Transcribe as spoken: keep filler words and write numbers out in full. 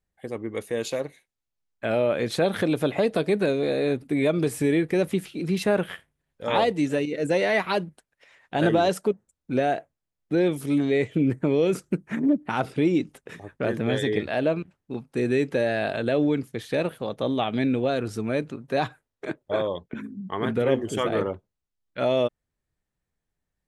حيطة بيبقى فيها شرخ. اه الشرخ اللي في الحيطة كده، آه، جنب السرير كده في في في شرخ. اه. عادي زي زي اي حد. انا بقى ايوه. اسكت؟ لا. طفل لأن بص عفريت. رحت عفريت بقى ماسك ايه؟ القلم وابتديت الون في الشرخ واطلع منه بقى رسومات وبتاع. اه، عملت منه اتضربت ساعتها. شجرة. اه.